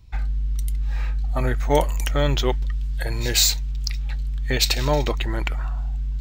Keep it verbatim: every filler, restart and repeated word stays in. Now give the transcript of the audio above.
and report turns up in this H T M L document.